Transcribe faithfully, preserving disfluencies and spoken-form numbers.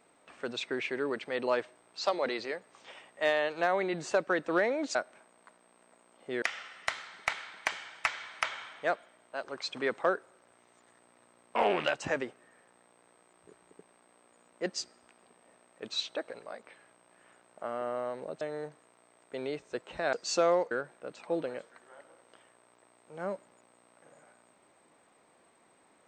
for the screw shooter, which made life somewhat easier. And now we need to separate the rings. Here. Yep, that looks to be apart. Oh, that's heavy. It's it's sticking, Mike. Um, let's hang beneath the cap. So here, that's holding it. No.